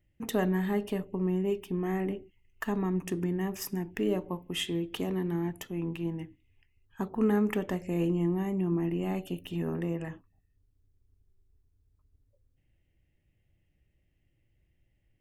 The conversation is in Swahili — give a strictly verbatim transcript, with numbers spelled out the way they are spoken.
Mtu ana haki ya kumiliki mali kama mtu binafsi na pia kwa kushirikiana na watu wengine. Hakuna mtu atakayenyang'anywa mali yake kiholela.